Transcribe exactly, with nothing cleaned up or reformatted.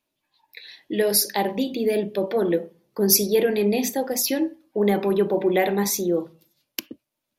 Los Arditi del Popolo consiguieron en esta ocasión un apoyo popular masivo.